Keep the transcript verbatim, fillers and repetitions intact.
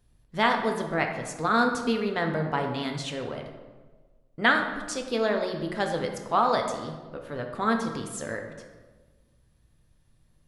That was a breakfast long to be remembered by Nan Sherwood. Not particularly because of its quality, but for the quantity served.